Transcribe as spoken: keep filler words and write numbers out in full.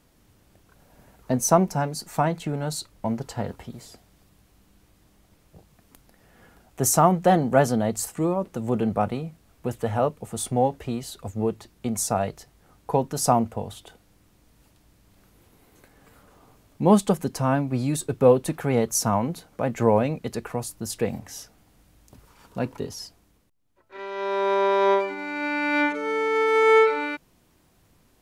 and sometimes fine-tuners on the tailpiece. The sound then resonates throughout the wooden body with the help of a small piece of wood inside, called the sound post. Most of the time we use a bow to create sound by drawing it across the strings, like this.